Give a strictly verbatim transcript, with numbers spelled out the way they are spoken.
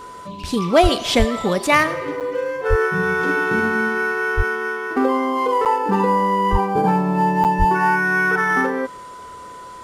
品味生活家。